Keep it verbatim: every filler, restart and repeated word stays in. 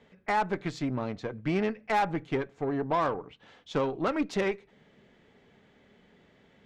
advocacy mindset, being an advocate for your borrowers. So let me take